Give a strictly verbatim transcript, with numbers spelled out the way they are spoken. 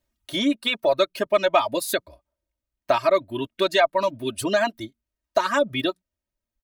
କି କି ପଦକ୍ଷେପ ନେବା ଆବଶ୍ୟକ, ତାହାର ଗୁରୁତ୍ୱ ଯେ ଆପଣ ବୁଝୁନାହାନ୍ତି, ତାହା ବିର